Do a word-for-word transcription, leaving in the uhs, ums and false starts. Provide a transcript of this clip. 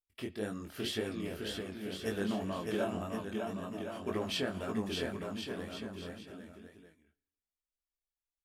en försäljare, försäljare eller någon av grannarna, grannarna och de kände att de inte längre.